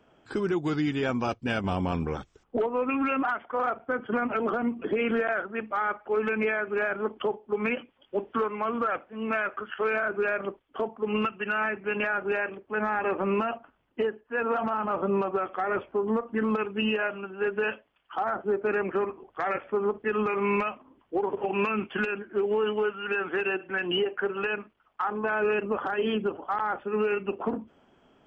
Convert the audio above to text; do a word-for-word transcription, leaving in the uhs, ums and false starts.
Köbüle gödüýleýän zat näme aman bolat? Olary bilen askaratda turan ılgın heýleýär at goýlanýarlyk toplumy utlanmaly da, inne kyssoýarlyk toplumuna bina edilýärlikler arasynda esker zamanasynda da garaşdyrlyk ýyllar diýýärmizde de has eterem şol garaşdyrlyk ýyllaryna urgundan tülen öwöy göz bilen seredlen ýekirlen Allaberdi Haýydow, Asyrberdi Kurt